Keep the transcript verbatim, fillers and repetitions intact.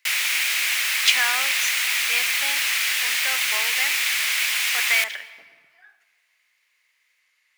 Charles F. Bowden, J R